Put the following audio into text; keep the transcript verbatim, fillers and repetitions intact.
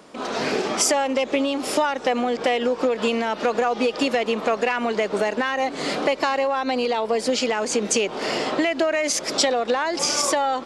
Să îndeplinim foarte multe lucruri din program, obiective din programul de guvernare pe care oamenii le-au văzut și le-au simțit. Le doresc celorlalți să